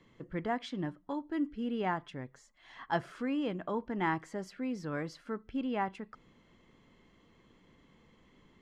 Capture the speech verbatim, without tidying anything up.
the production of Open Pediatrics, a free and open access resource for pediatric